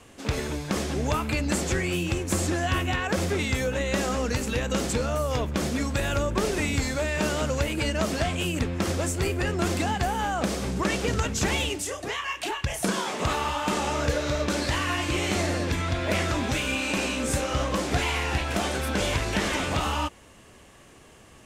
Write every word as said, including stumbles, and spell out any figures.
Walking the streets, I got a feeling it's leather tough, you better believe it. Waking up late, asleep in the gutter, breaking the chains, you better cut me some. Heart of a lion and the wings of a bat, 'cause it's me, I got it.